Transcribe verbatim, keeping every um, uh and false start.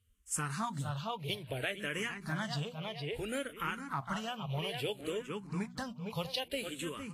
sarhaw ge sarhaw ge ᱤᱧ ᱵᱟᱲᱟᱭ ᱫᱟᱲᱮᱭᱟᱜ ᱠᱟᱱᱟ ᱡᱮ ᱦᱩᱱᱟᱹᱨ ᱟᱨ ᱟᱯᱲᱮᱭᱟᱜ ᱢᱚᱱᱳᱡᱳᱜᱽ ᱫᱚ ᱢᱤᱫᱴᱟᱝ ᱠᱷᱚᱨᱪᱟᱛᱮ ᱦᱤᱡᱩᱜᱼᱟ